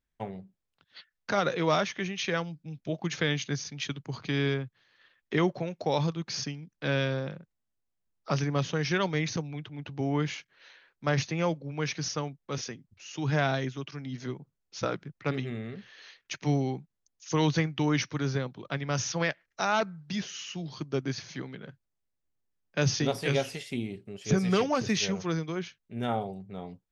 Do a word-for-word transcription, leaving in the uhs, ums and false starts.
Então, Cara, eu acho que a gente é um, um pouco diferente nesse sentido, porque eu concordo que sim, é, as animações geralmente são muito, muito boas, mas tem algumas que são, assim, surreais, outro nível, sabe? Pra mim. uhum, Tipo, Frozen dois, por exemplo. A animação é absurda desse filme, né? É Não assim, é cheguei a su- assistir. Não cheguei a você assistir, não pra ser assistiu sincero. Frozen dois? Não, não.